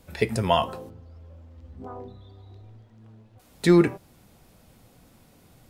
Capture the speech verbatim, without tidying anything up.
picked him up. Dude.